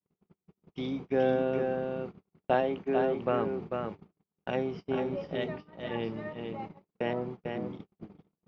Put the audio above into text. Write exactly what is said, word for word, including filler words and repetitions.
Tiga, Tiger Balm, Icing X and Pantene